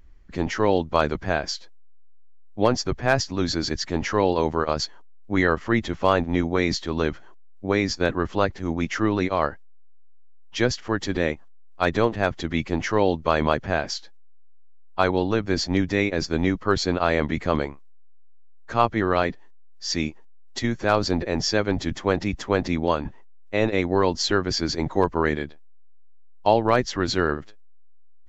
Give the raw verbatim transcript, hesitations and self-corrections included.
controlled by the past. Once the past loses its control over us, we are free to find new ways to live, ways that reflect who we truly are. Just for today, I don't have to be controlled by my past. I will live this new day as the new person I am becoming. Copyright, C, two thousand seven to twenty twenty-one, N A World Services Incorporated. All rights reserved.